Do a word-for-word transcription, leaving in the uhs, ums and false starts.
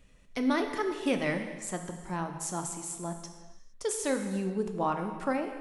Am I come hither, said the proud saucy slut, to serve you with water, pray?